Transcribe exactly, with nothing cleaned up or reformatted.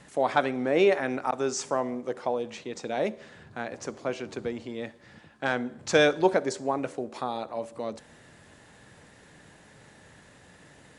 for having me and others from the college here today. Uh, it's a pleasure to be here um, to look at this wonderful part of God's.